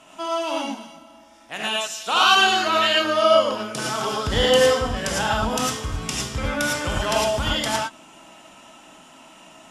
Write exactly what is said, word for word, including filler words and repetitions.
And I started running road, and I was here when I was. Don't y'all think I